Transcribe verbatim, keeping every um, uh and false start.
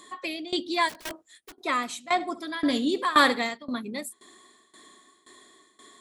पे नहीं किया तो, तो कैशबैक उतना नहीं बाहर गया तो माइनस